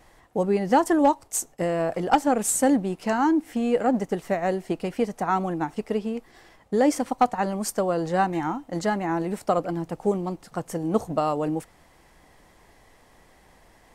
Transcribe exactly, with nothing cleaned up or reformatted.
وبذات الوقت الأثر السلبي كان في ردة الفعل، في كيفية التعامل مع فكره، ليس فقط على المستوى الجامعة الجامعة اللي يفترض أنها تكون منطقة النخبة والمف